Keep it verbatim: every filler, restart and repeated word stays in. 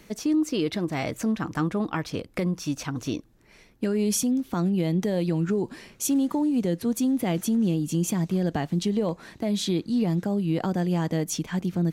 经济正在增长当中，而且根基强劲。由于新房源的涌入，悉尼公寓的租金在今年已经下跌了百分之六，但是依然高于澳大利亚的其他地方的